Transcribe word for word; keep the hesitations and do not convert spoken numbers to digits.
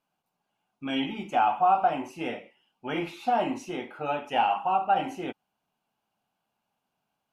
美丽假花瓣蟹为扇蟹科假花瓣蟹